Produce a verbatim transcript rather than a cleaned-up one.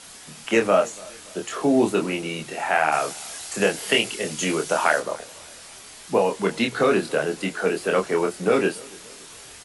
give us the tools that we need to have to then think and do at the higher level. Well, what Deep Code has done is Deep Code has said, okay, let's notice